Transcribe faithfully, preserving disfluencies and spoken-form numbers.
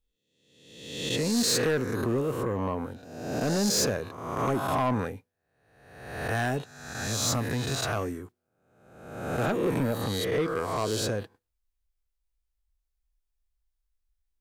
James stared at Gorilla for a moment, and then said, quite calmly, "Dad, I have something to tell you." Without looking up from his paper, Father said,